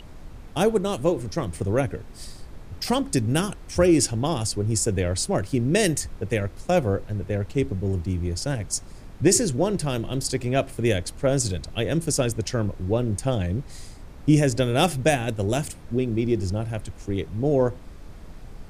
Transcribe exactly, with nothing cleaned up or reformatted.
I would not vote for Trump, for the record. Trump did not praise Hamas when he said they are smart. He meant that they are clever and that they are capable of devious acts. This is one time I'm sticking up for the ex-president. I emphasize the term one time. He has done enough bad. The left-wing media does not have to create more.